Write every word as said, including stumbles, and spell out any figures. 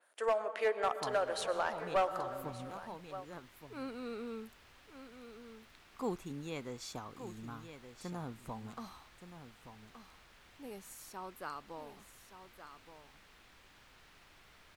Jerome appeared not to notice her lack of welcome. 后面不是很疯？嗯嗯嗯嗯嗯嗯。顾廷烨的小姨吗？真的很疯哎、欸！哦，真的很疯哎、欸！哦，那个小杂包，小杂包。